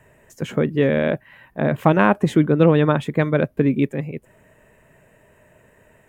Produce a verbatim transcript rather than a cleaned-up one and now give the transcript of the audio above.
biztos, hogy uh, fanart, és úgy gondolom, hogy a másik emberet pedig Ethan Hate.